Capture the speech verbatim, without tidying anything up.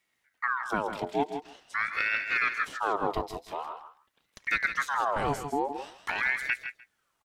Meistens